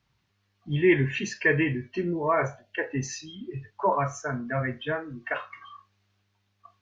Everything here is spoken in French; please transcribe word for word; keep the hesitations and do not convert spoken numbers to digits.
Il est le fils cadet de Teimuraz de Kakhétie et de Khorassan-Daredjan de Karpi.